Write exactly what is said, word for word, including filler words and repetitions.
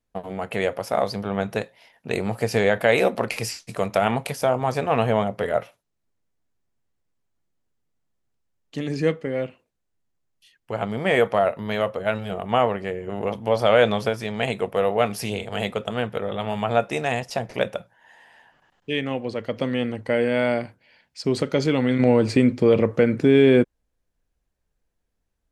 más que había pasado, simplemente le dimos que se había caído porque si contábamos que estábamos haciendo nos iban a pegar. ¿Quién les iba a pegar? Pues a mí me iba a, pa- me iba a pegar mi mamá porque vos, vos sabés, no sé si en México, pero bueno, sí, en México también, pero las mamás latinas es chancleta. Sí, no, pues acá también, acá ya se usa casi lo mismo el cinto. De repente